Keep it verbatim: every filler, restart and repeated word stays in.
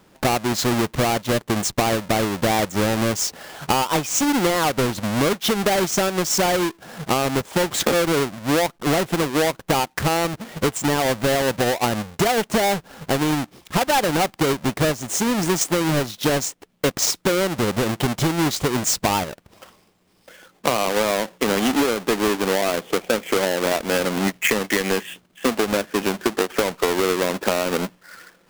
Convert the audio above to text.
obviously your project inspired by your dad's illness. Uh, I see now there's merchandise on the site. Um, if folks go to walk, life in a walk dot com, it's now available on Delta. I mean, how about an update? Because it seems this thing has just expanded and continues to inspire. Oh, well, you know, you're a big reason why, so thanks for all that, man. I mean, you championed this simple message in Super Film for a really long time, and